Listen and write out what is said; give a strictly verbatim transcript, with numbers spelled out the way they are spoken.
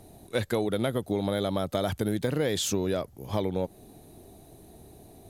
ehkä uuden näkökulman elämään tai lähtenyt itse reissuun ja halunnut